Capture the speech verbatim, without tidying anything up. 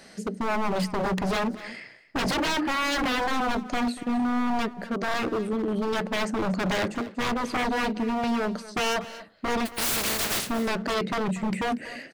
satın almamıştı, bakacağım. Acaba herhalde adaptasyonu ne kadar uzun uzun yaparsam o kadar çok faydası olacak gibi mi, yoksa böyle on dakika yetiyor mu? Çünkü